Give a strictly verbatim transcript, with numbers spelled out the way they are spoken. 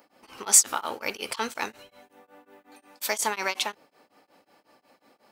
Most of all, where do you come from? First time I read Trump.